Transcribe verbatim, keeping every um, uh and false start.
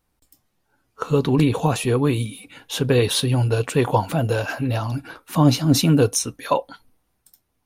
核独立化学位移是被使用的最广泛的衡量芳香性的指标。